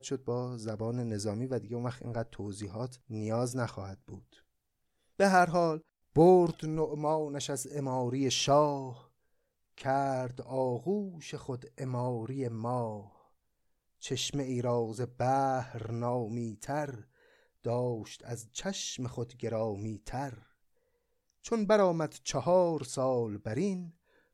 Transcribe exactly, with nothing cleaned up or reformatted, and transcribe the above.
شد با زبان نظامی و دیگه اون وقت اینقدر توضیحات نیاز نخواهد بود. به هر حال برد نعمانش از عماری شاه، کرد آغوش خود عماری ماه. چشمه ای راز بحر نامی تر، داشت از چشم خود گرامی تر. چون برآمد چهار سال برین،